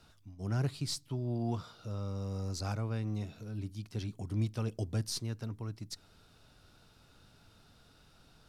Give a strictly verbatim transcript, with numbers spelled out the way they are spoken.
monarchistů, zároveň lidí, kteří odmítali obecně ten politický